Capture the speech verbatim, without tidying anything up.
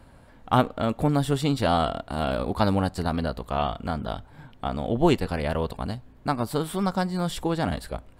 あ、こんな初心者あお金もらっちゃダメだとか、なんだ、あの、覚えてからやろうとかね。なんかそ、そんな感じの思考じゃないですか。